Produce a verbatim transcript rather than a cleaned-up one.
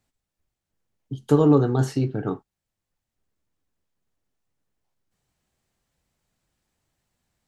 Y todo lo demás sí, pero